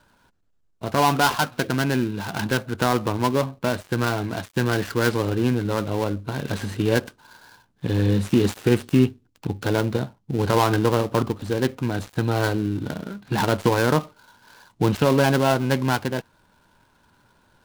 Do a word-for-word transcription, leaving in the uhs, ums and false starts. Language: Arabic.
فطبعا بقى حتى كمان الاهداف بتاع البرمجة بقسمها مقسمها لشوية صغيرين، اللي هو الاول بقى الاساسيات سي اس خمسين والكلام ده، وطبعا اللغة برضو كذلك مقسمها ل- لحاجات صغيرة. وان شاء الله يعني بقى نجمع كده